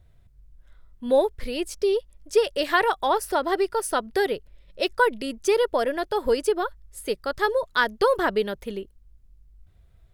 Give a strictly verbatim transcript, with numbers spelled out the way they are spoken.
ମୋ ଫ୍ରିଜ୍‌ଟି ଯେ ଏହାର ଅସ୍ୱାଭାବିକ ଶବ୍ଦରେ ଏକ ଡିଜେରେ ପରିଣତ ହୋଇଯିବ, ସେକଥା ମୁଁ ଆଦୌ ଭାବି ନଥିଲି!